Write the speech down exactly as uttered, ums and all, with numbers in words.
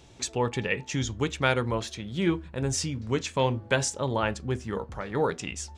explore today. Choose which matter most to you and then see which phone best aligns with your priorities.